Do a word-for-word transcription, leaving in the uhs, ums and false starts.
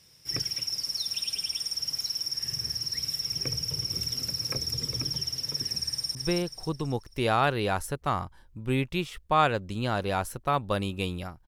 खुदमुख्तयार रियासतां British Bharat दियां रियासतां बनी गेइयां।